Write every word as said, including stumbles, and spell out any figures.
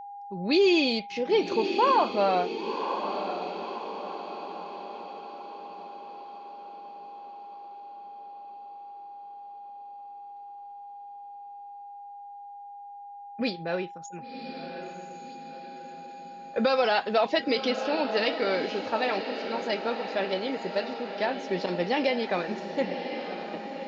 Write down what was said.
Oui, purée, trop fort. Oui, bah oui, forcément. Bah voilà, bah en fait, mes questions, on dirait que je travaille en confidence avec toi pour te faire gagner, mais c'est pas du tout le cas parce que j'aimerais bien gagner quand même.